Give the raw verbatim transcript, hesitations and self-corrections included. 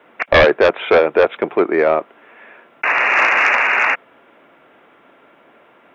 All right, that's uh, that's completely out.